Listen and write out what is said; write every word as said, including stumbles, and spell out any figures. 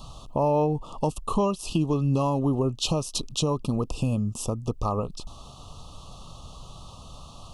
"Oh, of course he will know we were just joking with him," said the parrot.